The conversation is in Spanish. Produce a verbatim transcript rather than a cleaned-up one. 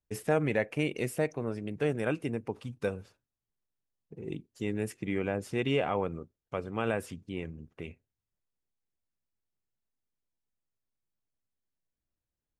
Esta, mira que esta de conocimiento general tiene poquitas. Eh, ¿quién escribió la serie? Ah, bueno, pasemos a la siguiente.